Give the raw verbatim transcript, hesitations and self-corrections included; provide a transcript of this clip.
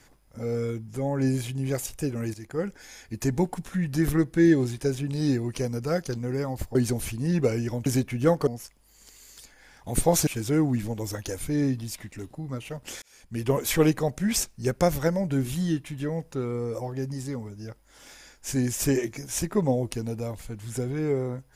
euh, dans les universités, dans les écoles, était beaucoup plus développée aux États-Unis et au Canada qu'elle ne l'est en France. Ils ont fini, bah, ils rentrent les étudiants comme en France, c'est chez eux où ils vont dans un café, ils discutent le coup, machin. Mais dans, sur les campus, il n'y a pas vraiment de vie étudiante euh, organisée, on va dire. C'est c'est- c'est comment au Canada, en fait? Vous avez... euh,